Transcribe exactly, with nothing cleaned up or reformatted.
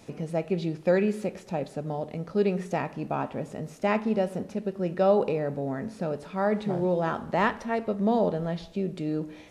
because that gives you thirty-six types of mold, including Stachybotrys. And Stachy doesn't typically go airborne, so it's hard to right. rule out that type of mold unless you do